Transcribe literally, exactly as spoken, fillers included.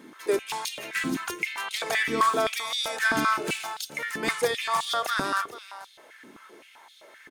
de que me dio la vida, me enseñó a amar.